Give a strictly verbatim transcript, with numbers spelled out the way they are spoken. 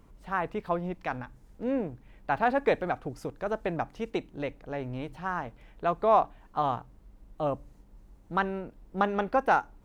ใช่ที่เขาฮิตกันอะอืมแต่ถ้าถ้าเกิดเป็นแบบถูกสุดก็จะเป็นแบบที่ติดเหล็กอะไรอย่างงี้ใช่แล้วก็เออเออมันมันมันก็จะ